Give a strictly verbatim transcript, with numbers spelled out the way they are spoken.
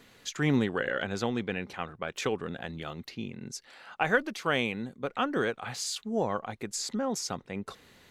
extremely rare and has only been encountered by children and young teens. I heard the train, but under it I swore I could smell something